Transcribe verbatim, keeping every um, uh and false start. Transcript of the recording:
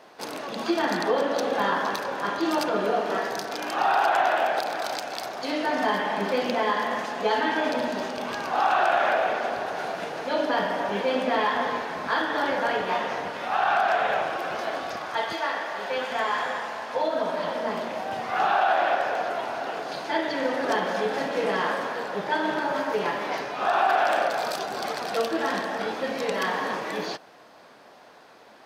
いちばんゴールキーパー秋元陽太、じゅうさんばんディフェンダー山根美希、よんばんディフェンダーアントレ・バイヤ、はちばんディフェンダー大野和成、さんじゅうろくばんミッドフィルダー岡本拓也、ろくばんミッドフィルダー西